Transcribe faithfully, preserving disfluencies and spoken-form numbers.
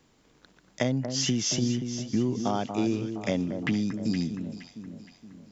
N C C U R A and P E.